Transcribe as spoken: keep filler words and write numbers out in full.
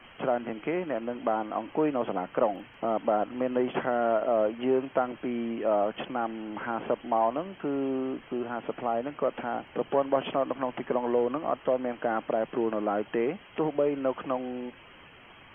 tràn hiện kế nè nâng bàn ông quay nó sẽ là còng bạn bên đây cha dương tăng pi năm hà sập màu nó cứ cứ hà supply nó có thà tập quân bao nhiêu nó nông thị còng lô nó ở trong miền cà prai pru nó lại tế tu bay nó nông